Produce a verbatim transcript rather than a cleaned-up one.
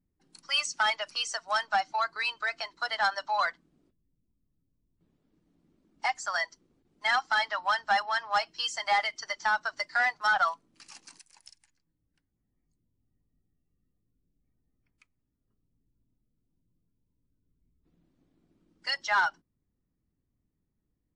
Please find a piece of one by four green brick and put it on the board. Excellent. Now find a one by one white piece and add it to the top of the current model. Good job.